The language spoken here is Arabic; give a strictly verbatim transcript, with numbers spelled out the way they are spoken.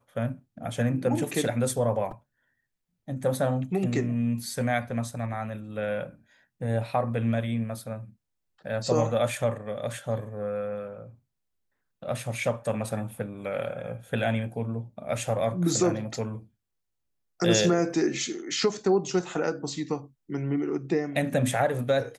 فاهم؟ عشان انت ما شفتش ممكن. الاحداث ورا بعض. انت مثلا ممكن. ممكن سمعت مثلا عن ال- آه، حرب المارين مثلا. آه، يعتبر ده صح. اشهر اشهر آه، اشهر شابتر مثلا في ال- في الانمي كله، اشهر ارك في الانمي بالظبط. كله. انا آه، سمعت ش- شفت برضه شويه حلقات بسيطه من من قدام. انت مش عارف بقى